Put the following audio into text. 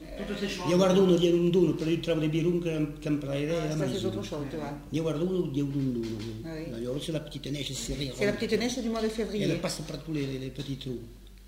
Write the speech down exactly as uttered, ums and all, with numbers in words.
Eu guardo uno dietro un duno, per il travo di birun che comprerei la maison. Ça c'est autre chose, tu vois. Eu guardo uno dietro un duno. C'est la petite neige, c'est la petite neige du mois de février. Elle passe par tous les, les petits trous.